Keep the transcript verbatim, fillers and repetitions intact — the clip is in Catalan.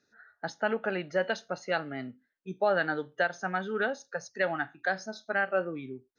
Està localitzat espacialment i poden adoptar-se mesures que es creuen eficaces per a reduir-ho.